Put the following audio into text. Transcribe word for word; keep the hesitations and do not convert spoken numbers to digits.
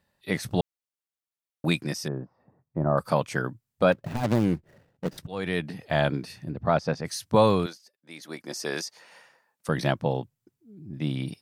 exploit weaknesses in our culture. But having exploited and in the process exposed these weaknesses, for example, the